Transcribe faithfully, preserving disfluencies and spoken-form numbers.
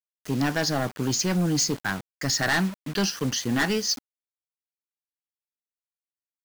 destinades a la policia municipal, que seran dos funcionaris